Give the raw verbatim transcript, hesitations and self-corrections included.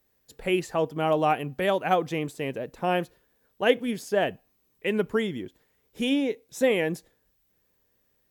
His pace helped him out a lot and bailed out James Sands at times. Like we've said in the previews, he, Sands,